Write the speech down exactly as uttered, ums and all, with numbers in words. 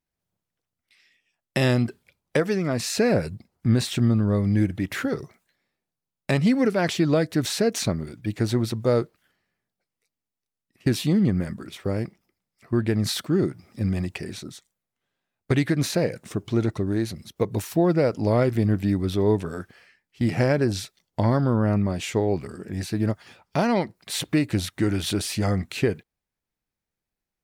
And everything I said, Mister Monroe knew to be true. And he would have actually liked to have said some of it because it was about his union members, right, who were getting screwed in many cases. But he couldn't say it for political reasons. But before that live interview was over, he had his arm around my shoulder and he said, you know, I don't speak as good as this young kid.